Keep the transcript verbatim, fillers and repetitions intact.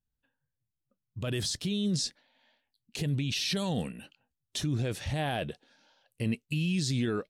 But if Skeens can be shown to have had an easier